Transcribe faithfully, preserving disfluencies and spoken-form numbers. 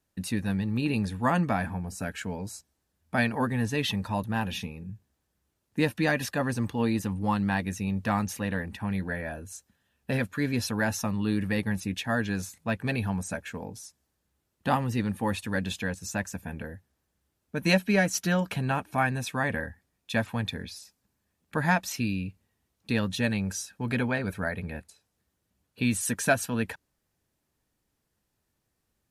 to them in meetings run by homosexuals by an organization called Mattachine. The F B I discovers employees of One magazine, Don Slater and Tony Reyes. They have previous arrests on lewd vagrancy charges, like many homosexuals. Don was even forced to register as a sex offender. But the F B I still cannot find this writer, Jeff Winters. Perhaps he, Dale Jennings, will get away with writing it. He's successfully